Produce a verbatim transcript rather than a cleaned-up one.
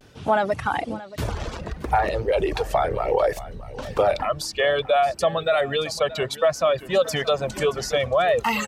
One of a kind. One of a kind. I am ready to find my wife. But I'm scared that someone that I really start to express how I feel to doesn't feel the same way. I